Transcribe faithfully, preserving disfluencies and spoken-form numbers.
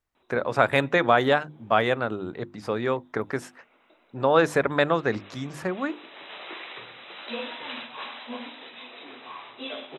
Cre- O sea, gente, vaya, vayan al episodio, creo que es, no de ser menos del quince, güey.